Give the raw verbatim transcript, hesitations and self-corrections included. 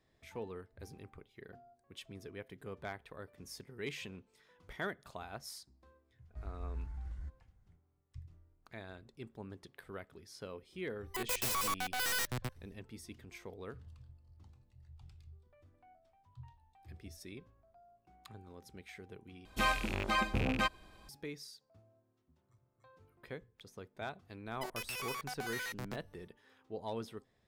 controller as an input here, which means that we have to go back to our consideration parent class um, and implement it correctly. So here, this should be an N P C controller. N P C. And then let's make sure that we space. Okay, just like that. And now our score consideration method will always